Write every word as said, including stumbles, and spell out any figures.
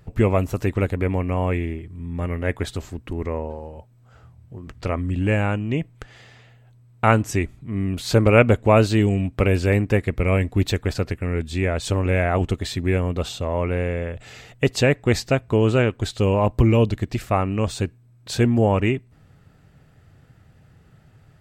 più avanzata di quella che abbiamo noi, ma non è questo futuro tra mille anni. Anzi, mh, sembrerebbe quasi un presente che però in cui c'è questa tecnologia, sono le auto che si guidano da sole e c'è questa cosa, questo upload che ti fanno se, se muori,